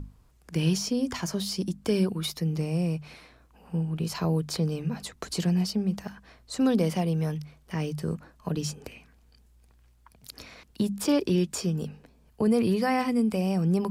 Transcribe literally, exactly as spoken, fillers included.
네 시, 다섯 시 이때 오시던데 우리 사오오칠님 아주 부지런하십니다. 스물네 살이면 나이도 어리신데. 이칠일칠님 오늘 일 가야 하는데 언니